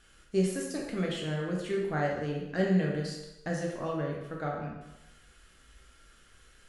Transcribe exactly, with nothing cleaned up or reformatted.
The Assistant Commissioner withdrew quietly, unnoticed, as if already forgotten.